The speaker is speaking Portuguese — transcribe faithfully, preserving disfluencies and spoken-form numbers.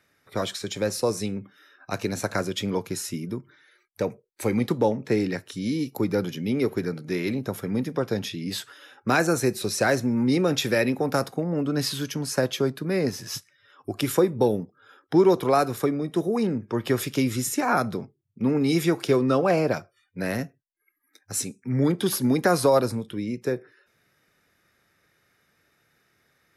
Porque eu acho que se eu estivesse sozinho aqui nessa casa eu tinha enlouquecido. Então, foi muito bom ter ele aqui, cuidando de mim, eu cuidando dele. Então, foi muito importante isso. Mas as redes sociais me mantiveram em contato com o mundo nesses últimos sete, oito meses. O que foi bom. Por outro lado, foi muito ruim, porque eu fiquei viciado num nível que eu não era, né? Assim, muitos, muitas horas no Twitter.